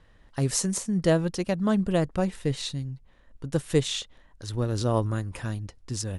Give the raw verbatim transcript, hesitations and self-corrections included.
I have since endeavoured to get my bread by fishing, but the fish, as well as all mankind, desert